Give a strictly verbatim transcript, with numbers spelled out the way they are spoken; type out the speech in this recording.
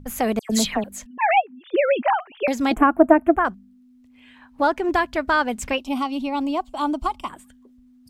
So it is in the shorts. Here we go. Here's my talk with Doctor Bob. Welcome, Doctor Bob. It's great to have you here on the up, on the podcast.